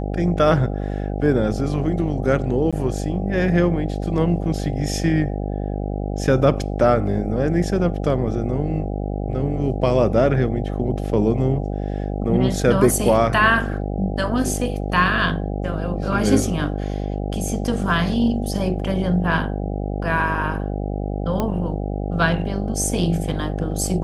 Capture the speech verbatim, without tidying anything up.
tentar ver, né? Às vezes o ruim do lugar novo, assim, é realmente tu não conseguir se, se adaptar, né? Não é nem se adaptar, mas é não, não o paladar, realmente, como tu falou, não, não é, se não adequar. Acertar, não acertar. Então, eu, eu acho assim, ó, que se tu vai sair pra jantar num lugar novo, vai pelo safe, né? Pelo seguro.